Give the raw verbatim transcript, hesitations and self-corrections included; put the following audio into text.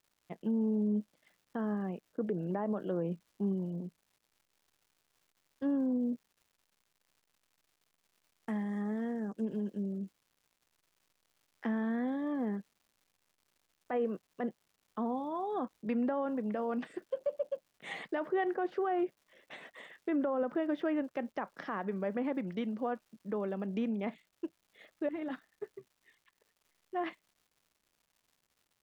อืม ใช่ คือบิ่มได้หมดเลย อืม อืม อา อือ ๆ ๆ อา ไป มัน อ๋อ บิ่มโดน บิ่มโดน แล้วเพื่อนก็ช่วย บิ่มโดน แล้วเพื่อนก็ช่วยกัน กันจับขาบิ่มไว้ไม่ให้บิ่มดิ้น เพราะว่าโดนแล้วมันดิ้นไง เพื่อให้เรา ใช่